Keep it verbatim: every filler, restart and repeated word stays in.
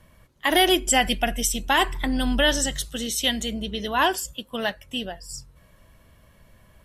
Ha realitzat i participat en nombroses exposicions individuals i col·lectives.